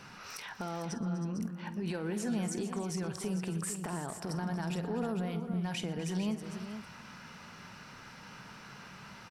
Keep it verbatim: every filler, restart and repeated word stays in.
Uh, your resilience equals your thinking style. To znamená, že úroveň našej resilience